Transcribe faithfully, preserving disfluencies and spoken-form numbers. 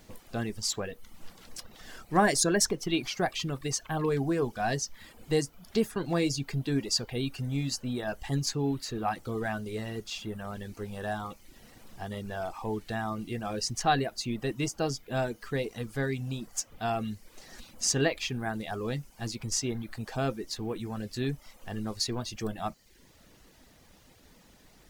Don't even sweat it. Right, so let's get to the extraction of this alloy wheel, guys. There's different ways you can do this, okay? You can use the uh, pen tool to like go around the edge, you know, and then bring it out, and then uh, hold down, you know, it's entirely up to you. This does uh, create a very neat um, selection around the alloy, as you can see, and you can curve it to what you want to do, and then obviously once you join it up,